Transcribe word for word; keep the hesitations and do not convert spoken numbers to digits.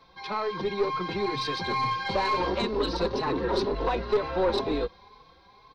Atari video computer system. Battle endless attackers. Fight their force field.